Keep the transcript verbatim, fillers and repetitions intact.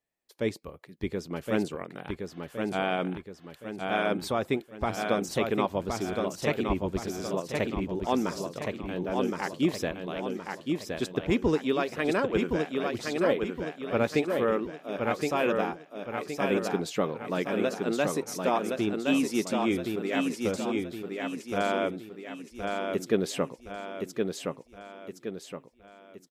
Facebook is because my friends Facebook, are on there. Because my friends um, are on there. Because my friends. Um, um, so I think Mastodon's um, so taken off, obviously, with a lot of techie people because there's a lot of techie people on Mastodon. And I know, Ak, you've said, like, you've said, just the people that you like hanging out with, people that you like hanging out with. But I think for, but outside of that, but I think it's going to struggle. Like unless it starts being easier to use for the average person, for the average person, it's going to struggle. It's going to struggle. It's going to struggle. It's